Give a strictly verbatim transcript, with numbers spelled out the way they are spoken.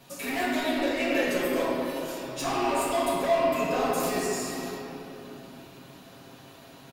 Can you believe the image of God? John was not born without this.